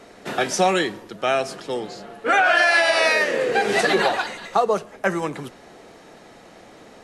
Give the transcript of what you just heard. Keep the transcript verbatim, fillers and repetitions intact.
I'm sorry, the bars are closed. Hooray! Tell you what, how about everyone comes